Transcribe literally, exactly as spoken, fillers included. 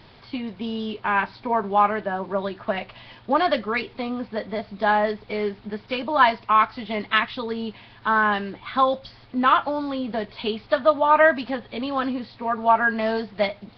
to the uh, stored water though really quick. One of the great things that this does is the stabilized oxygen actually um, helps not only the taste of the water, because anyone who's stored water knows that